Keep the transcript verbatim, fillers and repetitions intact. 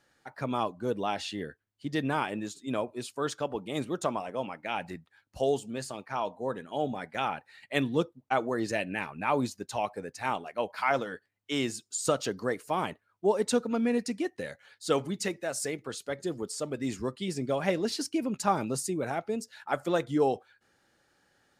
come out good last year. He did not. And this, you know, his first couple of games, we're talking about like, oh my God, did Poles miss on Kyle Gordon? Oh my God. And look at where he's at now. Now he's the talk of the town. Like, oh, Kyler is such a great find. Well, it took him a minute to get there. So if we take that same perspective with some of these rookies and go, hey, let's just give him time. Let's see what happens. I feel like you'll